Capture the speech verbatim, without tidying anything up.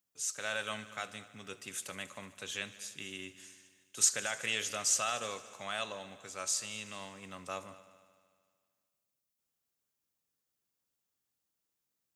se calhar era um bocado incomodativo também com muita gente e tu se calhar querias dançar ou com ela ou uma coisa assim e não, e não dava.